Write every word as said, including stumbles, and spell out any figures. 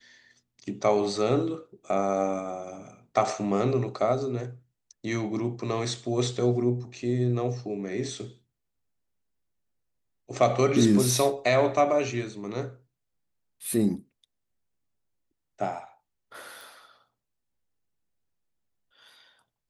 que tá usando, a... tá fumando no caso, né? E o grupo não exposto é o grupo que não fuma, é isso? O fator de Isso, exposição é o tabagismo, né? sim. Tá.